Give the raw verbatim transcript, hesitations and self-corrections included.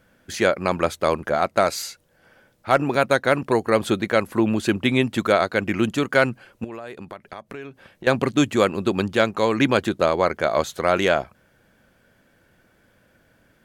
usia enam belas tahun ke atas. Han mengatakan program suntikan flu musim dingin juga akan diluncurkan mulai empat April yang bertujuan untuk menjangkau lima juta warga Australia.